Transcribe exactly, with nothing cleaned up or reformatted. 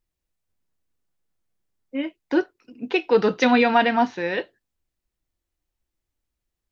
え、ど、結構どっちも読まれます？